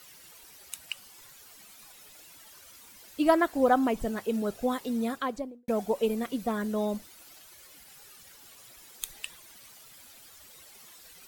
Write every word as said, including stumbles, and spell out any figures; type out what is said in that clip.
igana kura maita na imwe kwa inya anja ni mirongo iri na ithano.